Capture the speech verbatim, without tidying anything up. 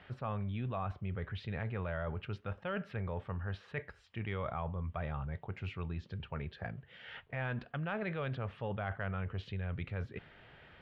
the song You Lost Me by Christina Aguilera, which was the third single from her sixth studio album, Bionic, which was released in twenty ten. And I'm not going to go into a full background on Christina because it,